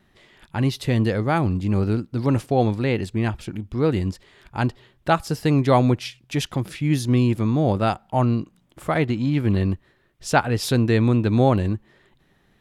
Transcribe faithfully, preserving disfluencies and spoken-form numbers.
And he's turned it around. You know, the, the run of form of late has been absolutely brilliant. And that's the thing, John, which just confuses me even more, that on Friday evening, Saturday, Sunday, Monday morning,